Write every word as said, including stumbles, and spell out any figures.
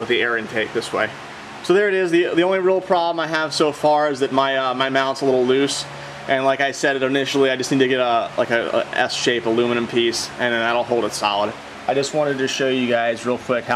with the air intake this way. So there it is. The, the only real problem I have so far is that my, uh, my mount's a little loose. And like I said initially, I just need to get a like a, a S-shaped aluminum piece, and then that'll hold it solid. I just wanted to show you guys real quick how